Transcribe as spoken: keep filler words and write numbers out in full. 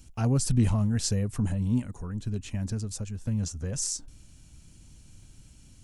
I was to be hung or saved from hanging according to the chances of such a thing as this.